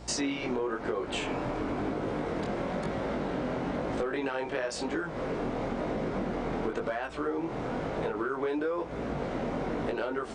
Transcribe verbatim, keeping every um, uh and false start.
C motor coach, thirty-nine passenger, with a bathroom and a rear window, and under